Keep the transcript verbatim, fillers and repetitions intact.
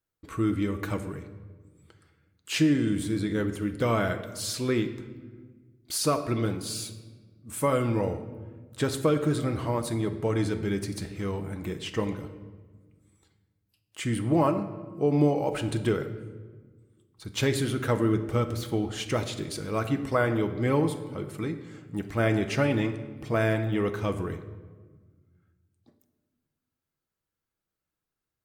improve your recovery. Choose, is it going to be through diet, sleep, supplements, foam roll? Just focus on enhancing your body's ability to heal and get stronger. Choose one or more option to do it. So chase this recovery with purposeful strategies. So like you plan your meals, hopefully, and you plan your training, plan your recovery.